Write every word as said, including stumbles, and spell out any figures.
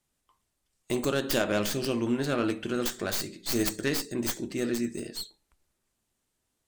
Encoratjava als seus alumnes a la lectura dels clàssics i després en discutia les idees.